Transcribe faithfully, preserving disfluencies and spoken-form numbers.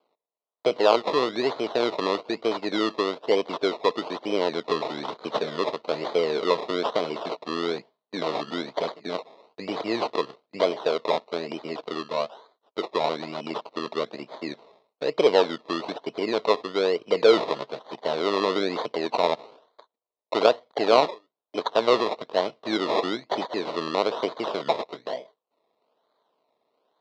Предполагам, че вие сте изследвали становище тези години по целите тези стопи се стигнали до този изключен въпрос, а не се лошо станали всичко много други части. Бих не искал да не се оплакване, бих не искал да предполагам на близкото приятели си. Тревоги от политическата линия, просто да даде думата специално, но винаги се получава. Когато сега, на каква възраст така, ти разговори, ти се занимаваш с естествено много